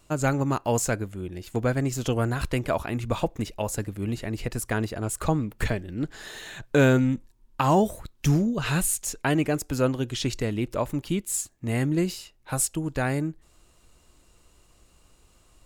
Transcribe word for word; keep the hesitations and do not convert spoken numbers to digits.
sagen wir mal, außergewöhnlich. Wobei, wenn ich so drüber nachdenke, auch eigentlich überhaupt nicht außergewöhnlich. Eigentlich hätte es gar nicht anders kommen können. Ähm, auch du hast eine ganz besondere Geschichte erlebt auf dem Kiez. Nämlich hast du dein